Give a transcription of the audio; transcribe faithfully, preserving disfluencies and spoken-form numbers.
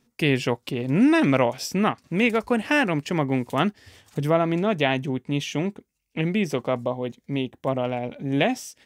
Oké, zsoké, nem rossz. Na, még akkor három csomagunk van, hogy valami nagy ágyút nyissunk. Én bízok abba, hogy még paralel lesz.